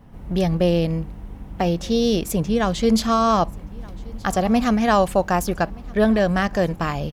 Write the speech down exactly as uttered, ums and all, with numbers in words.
เบี่ยงเบนไปที่สิ่งที่เราชื่นชอบอาจจะได้ไม่ทำให้เราโฟกัสอยู่กับเรื่องเดิมมากเกินไป